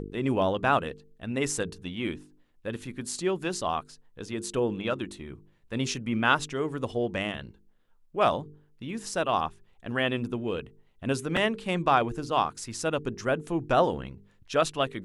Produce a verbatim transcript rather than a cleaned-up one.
They knew all about it, and they said to the youth that if he could steal this ox as he had stolen the other two, then he should be master over the whole band. Well, the youth set off and ran into the wood, and as the man came by with his ox, he set up a dreadful bellowing, just like a